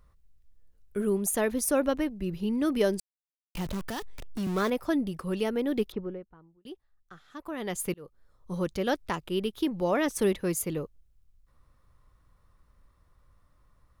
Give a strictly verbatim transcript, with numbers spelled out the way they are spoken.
Room ছাৰ্ভিচৰ বাবে বিভিন্ন ব্যঞ্জনৰ সংখ্যা থকা ইমান এখন দীঘলীয়া মেনু দেখিবলৈ পাম বুলি আশা কৰা নাছিলোঁ। হোটেলত তাকেই দেখি বৰ আচৰিত হৈছিলোঁ।